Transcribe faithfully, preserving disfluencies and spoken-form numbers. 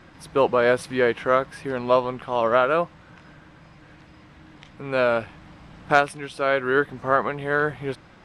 It's built by S V I Trucks here in Loveland, Colorado. In the passenger side rear compartment here, here's